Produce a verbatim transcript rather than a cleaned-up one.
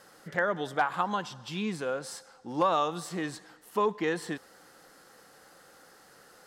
parables about how much Jesus loves his focus, his